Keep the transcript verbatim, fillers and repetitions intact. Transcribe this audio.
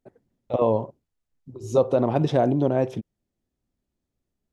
اه بالظبط، انا ما حدش هيعلمني وانا قاعد في